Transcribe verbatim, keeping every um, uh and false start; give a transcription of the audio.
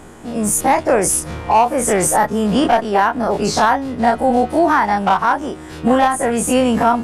inspectors, officers at hindi pa tiyak na opisyal na kumukuha ng bahagi mula sa receiving company.